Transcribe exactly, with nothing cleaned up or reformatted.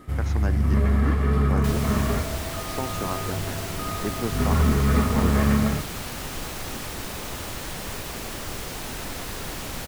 personnalisé, on va dire, sont sur internet et peuvent parler en ligne.